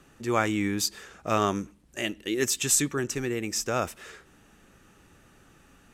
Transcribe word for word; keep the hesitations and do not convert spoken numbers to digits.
do I use? Um, and it's just super intimidating stuff.